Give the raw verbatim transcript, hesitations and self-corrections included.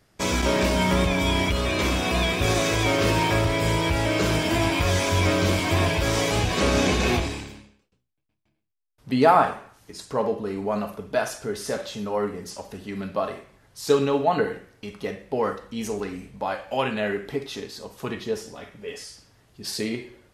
The eye is probably one of the best perception organs of the human body, so no wonder it gets bored easily by ordinary pictures or footages like this. You see,